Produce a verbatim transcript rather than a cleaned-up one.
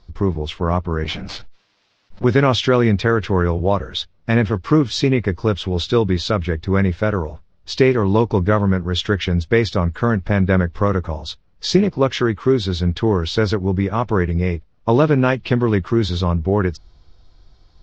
approvals for operations within Australian territorial waters, and if approved, scenic eclipse will still be subject to any federal, state or local government restrictions based on current pandemic protocols. Scenic Luxury Cruises and Tours says it will be operating eight, eleven night Kimberley cruises on board its